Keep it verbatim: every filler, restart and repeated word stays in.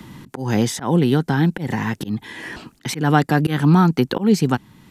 Puheissa oli jotain perääkin, sillä vaikka germantit olisivat